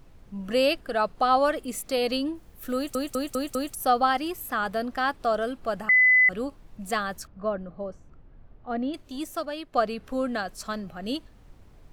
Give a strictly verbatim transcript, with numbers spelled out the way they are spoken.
brake र power steering fluid सवारी साधनका तरल पदार्थहरू जाँच गर्नुहोस् अनि ती सबै परिपूर्ण छन् भनी